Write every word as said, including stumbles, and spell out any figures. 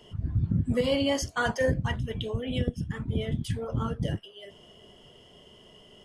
Various other advertorials appear throughout the year.